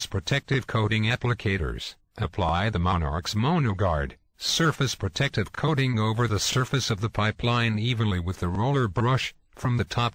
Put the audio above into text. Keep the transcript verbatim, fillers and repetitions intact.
Protective coating applicators. Apply the Monarch's MonoGuard surface protective coating over the surface of the pipeline evenly with the roller brush, from the top